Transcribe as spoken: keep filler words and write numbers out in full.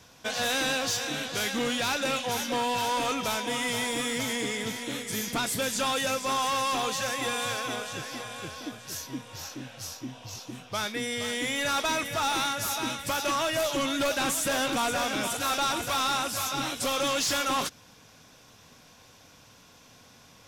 بگوید ام البنین زین پس به جای واژه بنین ابوالفضل فدای اون دو دست قلمت ابوالفضل تو رو شناخت